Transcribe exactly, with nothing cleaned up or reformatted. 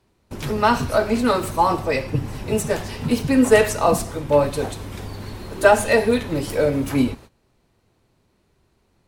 Gemacht, nicht nur in Frauenprojekten. Insgesamt. Ich bin selbst ausgebeutet. Das erhöht mich irgendwie.